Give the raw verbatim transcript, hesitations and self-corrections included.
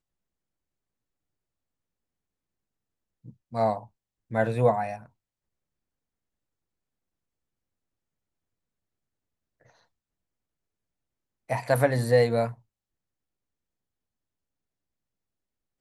اه، مرزوعة يعني. احتفل ازاي بقى؟